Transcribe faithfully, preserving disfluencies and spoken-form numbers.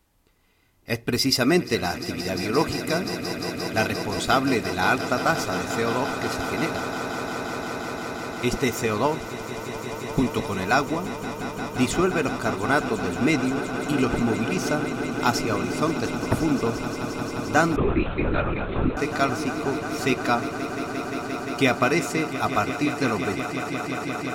Es precisamente la actividad biológica la responsable de la alta tasa de C O dos que se genera. Este C O dos, junto con el agua, disuelve los carbonatos del medio y los moviliza hacia horizontes profundos, dando origen al horizonte cálcico C K que aparece a partir de los veinte.